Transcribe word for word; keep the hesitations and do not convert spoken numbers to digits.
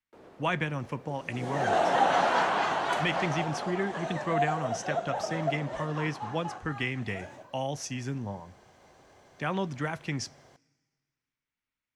Why bet on football anywhere else? To make things even sweeter, you can throw down on stepped-up same-game parlays once per game day, all season long. Download the DraftKings